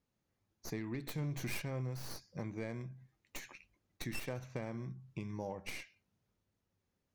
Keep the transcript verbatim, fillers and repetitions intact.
They returned to Sheerness and then to Chatham in March.